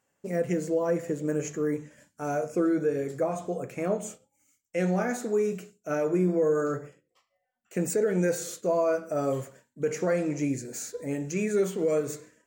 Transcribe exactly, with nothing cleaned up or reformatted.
at his life, his ministry, uh, through the gospel accounts. And last week, uh, we were considering this thought of betraying Jesus. And Jesus was